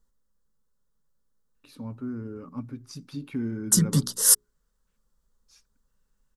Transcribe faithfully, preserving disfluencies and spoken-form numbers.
qui sont un peu, euh, un peu typiques euh, de là-bas. Typique.